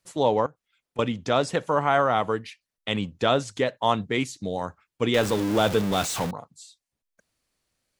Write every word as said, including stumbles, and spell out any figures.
slower, but he does hit for a higher average, and he does get on base more, but he has eleven less home runs.